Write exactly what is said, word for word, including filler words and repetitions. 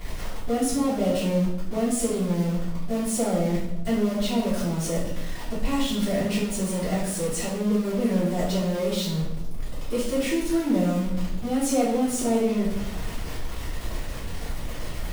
One small bedroom, one sitting room, one cellar, and one china closet. The passion for entrances and exits had been the winner of that generation. If the truth were known, Nancy had once lighted her